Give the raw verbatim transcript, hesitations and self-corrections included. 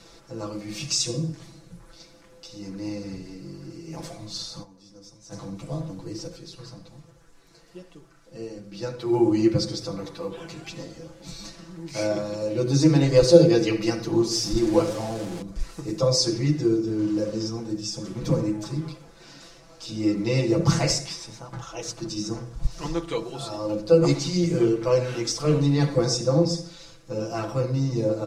à la revue Fiction, qui est née en France en dix-neuf cent cinquante-trois, donc oui, ça fait soixante ans. Bientôt. Et bientôt, oui, parce que c'est en octobre, quel pinailleur. Euh, le deuxième anniversaire, il va dire bientôt aussi, ou avant, ou, étant celui de, de la maison d'édition du Mouton Électrique, qui est née il y a presque, c'est ça, presque dix ans. En octobre aussi. En octobre, et qui, euh, par une extraordinaire coïncidence, euh, a remis... Euh,